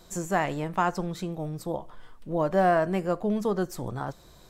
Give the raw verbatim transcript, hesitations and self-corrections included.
是在研发中心工作，我的那个工作的组呢